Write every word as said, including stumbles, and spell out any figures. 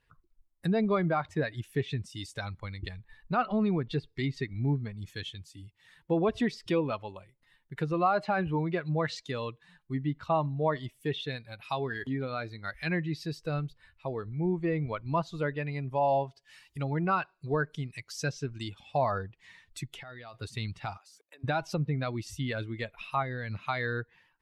And then going back to that efficiency standpoint again, not only with just basic movement efficiency, but what's your skill level like? Because a lot of times when we get more skilled, we become more efficient at how we're utilizing our energy systems, how we're moving, what muscles are getting involved. You know, we're not working excessively hard to carry out the same tasks. And that's something that we see as we get higher and higher